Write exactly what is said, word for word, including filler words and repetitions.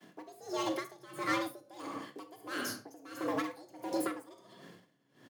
What we see here in prostate cancer R N A-seq data, that this match, which is match number one oh eight with thirteen samples in it,